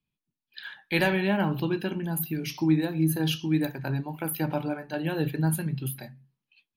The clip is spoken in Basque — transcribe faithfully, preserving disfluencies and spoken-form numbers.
Era berean, autodeterminazio eskubidea, giza eskubideak eta demokrazia parlamentarioa defendatzen dituzte.